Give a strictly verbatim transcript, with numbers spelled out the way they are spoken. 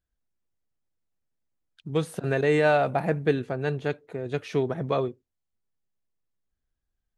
بص انا ليا بحب الفنان جاك جاك شو، بحبه قوي.